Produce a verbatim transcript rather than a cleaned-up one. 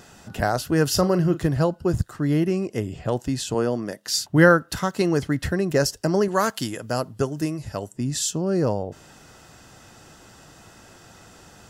Cast, we have someone who can help with creating a healthy soil mix. We are talking with returning guest Emily Rocky about building healthy soil.